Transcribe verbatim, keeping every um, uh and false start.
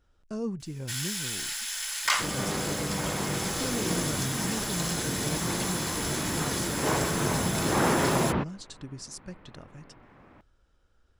Oh dear, no. Last to be suspected of it.